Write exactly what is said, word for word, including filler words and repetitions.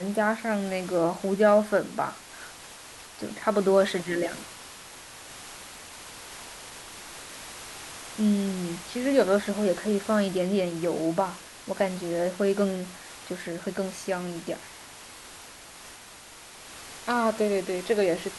加上那个胡椒粉吧，就差不多是这两。嗯，其实有的时候也可以放一点点油吧，我感觉会更，就是会更香一点儿。啊，对对对，这个也是